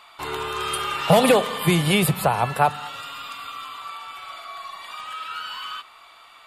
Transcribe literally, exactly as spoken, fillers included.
ฮงหยก วี ยี่สิบสาม ครับ